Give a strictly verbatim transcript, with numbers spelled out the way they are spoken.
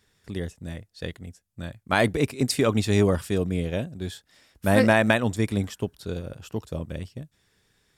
geleerd. Nee, zeker niet. Nee. Maar ik, ik interview ook niet zo heel erg veel meer. Hè? Dus mijn, mijn, mijn ontwikkeling stopt, uh, stokt wel een beetje.